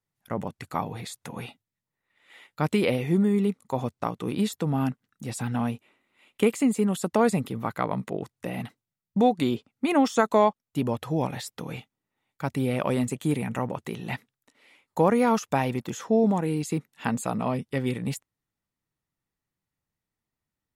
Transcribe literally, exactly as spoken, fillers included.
Robotti kauhistui. Kati E hymyili, kohottautui istumaan ja sanoi, keksin sinussa toisenkin vakavan puutteen. Bugi, minussako? Tibot huolestui. Kati E ojensi kirjan robotille. Korjauspäivitys huumoriisi, hän sanoi ja virnisti.